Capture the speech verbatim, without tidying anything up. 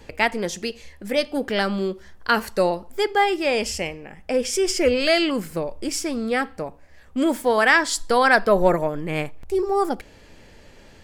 Κάτι να σου πει, βρε κούκλα μου, αυτό δεν πάει για εσένα. Εσύ είσαι λέλουδο, είσαι νιάτο. Μου φοράς τώρα το γοργονέ. Τι μόδα.